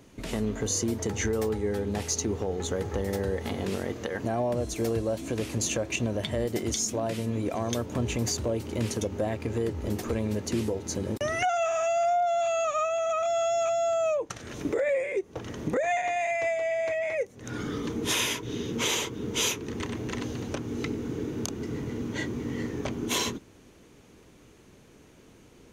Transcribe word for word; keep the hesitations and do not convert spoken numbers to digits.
You can proceed to drill your next two holes right there and right there. Now all that's really left for the construction of the head is sliding the armor punching spike into the back of it and putting the two bolts in it. No! Breathe! Breathe!